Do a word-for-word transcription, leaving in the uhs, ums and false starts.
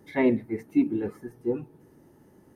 trained vestibular system